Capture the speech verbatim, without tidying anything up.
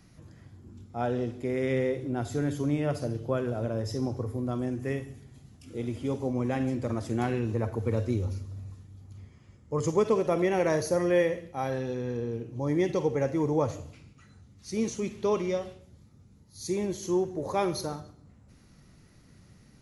al que Naciones Unidas, al cual agradecemos profundamente, eligió como el Año Internacional de las Cooperativas. Por supuesto que también agradecerle al movimiento cooperativo uruguayo. Sin su historia, sin su pujanza,